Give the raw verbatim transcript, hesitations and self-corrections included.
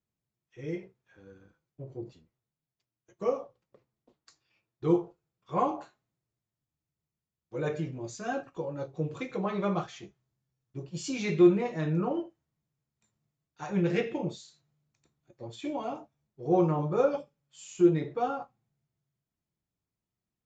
et euh, on continue. D'accord? Donc, rank, relativement simple, quand on a compris comment il va marcher. Donc ici, j'ai donné un nom à une réponse. Attention, hein, row number, ce n'est pas